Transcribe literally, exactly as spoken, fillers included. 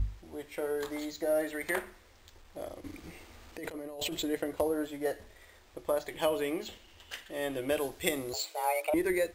which are these guys right here. Um, they come in all sorts of different colors. You get the plastic housings and the metal pins. Now you can either get